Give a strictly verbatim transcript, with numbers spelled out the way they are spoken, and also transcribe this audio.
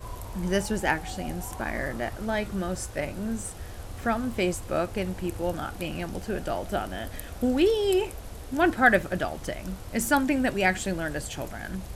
This was actually inspired, like most things, from Facebook and people not being able to adult on it. We, one part of adulting is something that we actually learned as children.